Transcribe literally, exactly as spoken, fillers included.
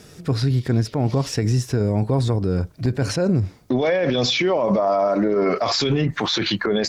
Pour ceux qui ne connaissent pas encore, ça existe encore ce genre de, de personnes ? Ouais, bien sûr. Bah, le arsenic, pour ceux qui connaissent